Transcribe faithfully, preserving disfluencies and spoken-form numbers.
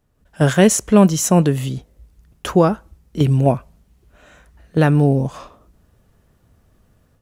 resplendissant de vie, toi et moi. L'amour.